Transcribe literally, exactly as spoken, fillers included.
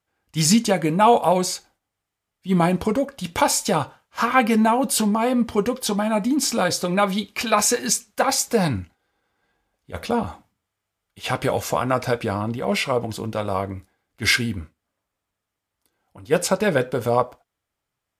Die sieht ja genau aus wie mein Produkt. Die passt ja haargenau zu meinem Produkt, zu meiner Dienstleistung. Na, wie klasse ist das denn? Ja klar, ich habe ja auch vor anderthalb Jahren die Ausschreibungsunterlagen geschrieben. Und jetzt hat der Wettbewerb